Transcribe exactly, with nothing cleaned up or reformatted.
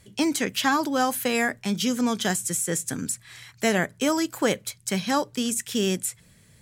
enter child welfare and juvenile justice systems that are ill-equipped to help these kids